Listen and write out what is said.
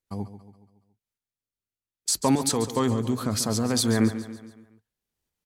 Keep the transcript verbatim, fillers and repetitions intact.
S pomocou tvojho ducha sa zaväzujem,